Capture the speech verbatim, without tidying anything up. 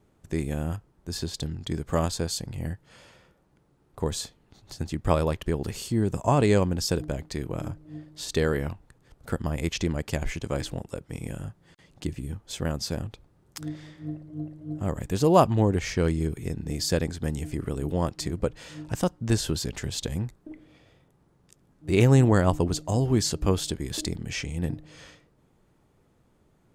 the uh, the system do the processing here. Of course, since you'd probably like to be able to hear the audio, I'm going to set it back to uh, stereo. My H D M I capture device won't let me uh, give you surround sound. Alright, there's a lot more to show you in the settings menu if you really want to, but I thought this was interesting. The Alienware Alpha was always supposed to be a Steam machine, and